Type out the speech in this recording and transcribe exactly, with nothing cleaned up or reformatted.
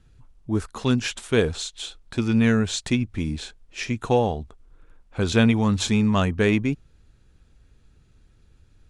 With clenched fists, to the nearest teepees, she called, "Has anyone seen my baby?"